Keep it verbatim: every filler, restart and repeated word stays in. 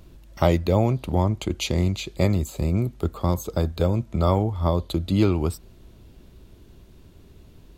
I don't want to change anything because I don't know how to deal with it.